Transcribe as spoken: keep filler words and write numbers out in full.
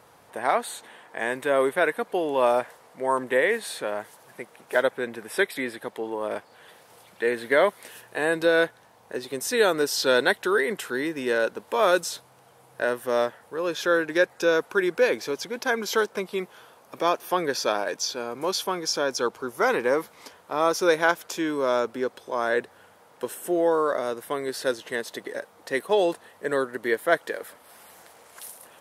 the house, and uh, we've had a couple uh, warm days. Uh, I think it got up into the sixties a couple uh, days ago, and uh, as you can see on this uh, nectarine tree, the uh, the buds have uh, really started to get uh, pretty big. So it's a good time to start thinking about fungicides. Uh, most fungicides are preventative, uh, so they have to uh, be applied before uh, the fungus has a chance to get, take hold in order to be effective.